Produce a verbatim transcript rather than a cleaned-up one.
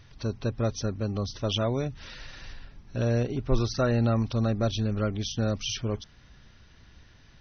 te, te prace będą stwarzały i pozostaje nam to najbardziej newralgiczne na przyszły rok.